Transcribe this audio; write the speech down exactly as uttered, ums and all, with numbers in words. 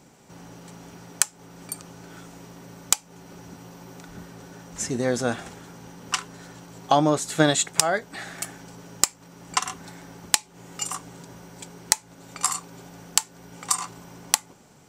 See, there's a almost finished part.